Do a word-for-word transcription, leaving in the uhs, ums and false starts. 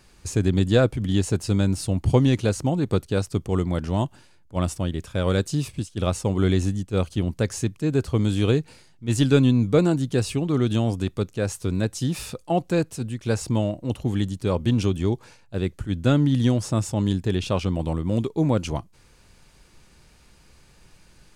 C D Media a publié cette semaine son premier classement des podcasts pour le mois de juin. Pour l'instant, il est très relatif puisqu'il rassemble les éditeurs qui ont accepté d'être mesurés, mais il donne une bonne indication de l'audience des podcasts natifs. En tête du classement, on trouve l'éditeur Binge Audio avec plus d'un million cinq cent mille téléchargements dans le monde au mois de juin.